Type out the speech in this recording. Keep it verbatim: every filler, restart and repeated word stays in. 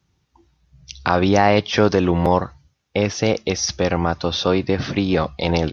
Había hecho del humor ese espermatozoide frío en él.